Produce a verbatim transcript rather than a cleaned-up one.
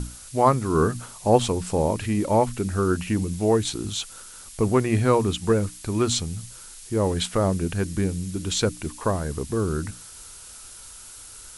Wanderer also thought he often heard human voices, but when he held his breath to listen, he always found it had been the deceptive cry of a bird.